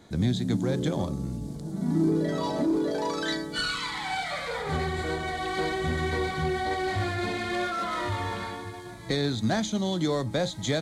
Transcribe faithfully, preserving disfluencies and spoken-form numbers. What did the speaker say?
The music of Red Dawn. Is National your best jet?